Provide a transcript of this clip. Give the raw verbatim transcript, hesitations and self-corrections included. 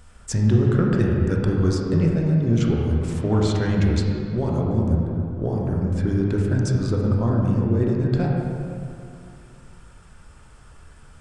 It seemed to occur to him that there was anything unusual in four strangers, one a woman, wandering through the defenses of an army awaiting attack.